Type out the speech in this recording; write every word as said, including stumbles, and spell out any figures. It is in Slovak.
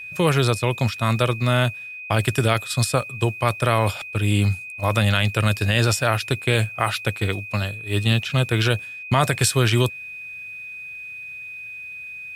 Považujem za celkom štandardné, aj keď teda, ako som sa dopatral pri hľadaní na internete, nie je zase až také, až také úplne jedinečné, takže má také svoj život.